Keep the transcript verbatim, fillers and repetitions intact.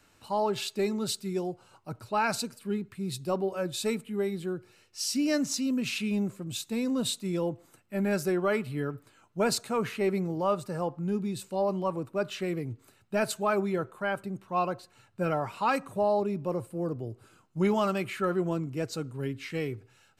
polished stainless steel, a classic three-piece double-edged safety razor, C N C machine from stainless steel, and as they write here, West Coast Shaving loves to help newbies fall in love with wet shaving. That's why we are crafting products that are high quality but affordable. We want to make sure everyone gets a great shave.